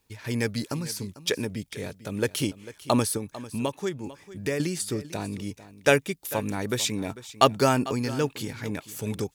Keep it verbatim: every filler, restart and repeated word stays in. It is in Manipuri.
ꯍꯩꯅꯕꯤ ꯑꯃꯁꯨꯡ ꯆꯠꯅꯕꯤ ꯀꯌꯥ ꯇꯝꯂꯛꯈꯤ ꯑꯃꯁꯨꯡ ꯃꯈꯣꯏꯕꯨ ꯗꯦꯜꯂꯤ ꯁꯨꯜꯇꯥꯟꯒꯤ ꯇꯔꯀꯤꯛ ꯐꯝꯅꯥꯏꯕꯁꯤꯡꯅ ꯑꯐꯒꯥꯟ ꯑꯣꯏꯅ ꯂꯧꯈꯤ ꯍꯥꯏꯅ ꯐꯣꯡꯗꯣꯛꯈꯤ꯫